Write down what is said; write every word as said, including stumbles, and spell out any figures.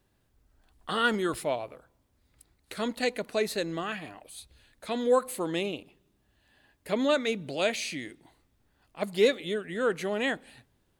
I'm your Father. Come take a place in my house. Come work for me. Come let me bless you. I've given you're you're a joint heir.